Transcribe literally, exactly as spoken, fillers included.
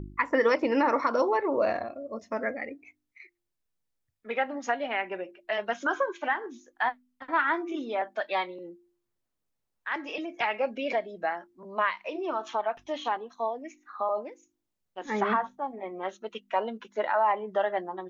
حاسه دلوقتي ان انا هروح ادور و... واتفرج عليه. بجد مسلي هيعجبك. آه، بس مثلا فريندز انا عندي ط- يعني عندي قلة اعجاب بيه غريبة، مع اني ما اتفرجتش عليه خالص خالص، بس ايوه. حاسة ان الناس بتتكلم كتير قوي عليه لدرجة ان انا